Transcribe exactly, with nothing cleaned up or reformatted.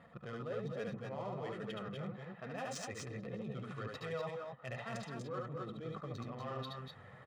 Their legs bend the wrong way for jumping, and that sticks into any good for a tail, and it has to work with those big clumsy arms